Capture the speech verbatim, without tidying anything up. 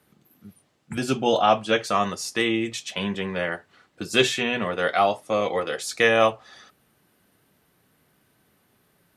visible objects on the stage, changing their position or their alpha or their scale.